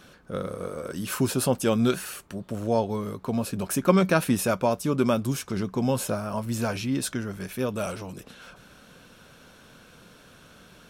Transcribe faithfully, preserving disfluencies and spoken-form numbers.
Euh, il faut se sentir neuf pour pouvoir euh, commencer. Donc c'est comme un café, c'est à partir de ma douche que je commence à envisager ce que je vais faire dans la journée.